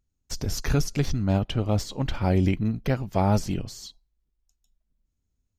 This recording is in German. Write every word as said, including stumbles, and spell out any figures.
des christlichen Märtyrers und Heiligen Gervasius.